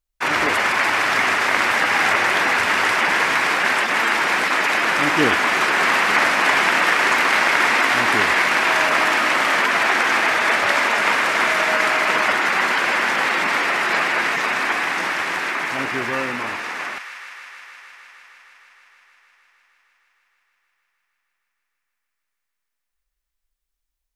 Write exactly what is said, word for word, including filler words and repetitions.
Thank you. Thank you. Thank you very much.